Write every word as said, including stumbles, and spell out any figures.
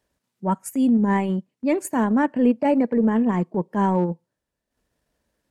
วัคซีนใหม่ยังสามารถผลิตได้ในปริมาณหลายกว่าเก่า